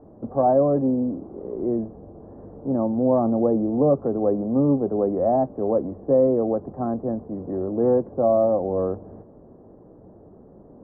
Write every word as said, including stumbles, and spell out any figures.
The priority is, you know, more on the way you look or the way you move or the way you act or what you say or what the contents of your lyrics are or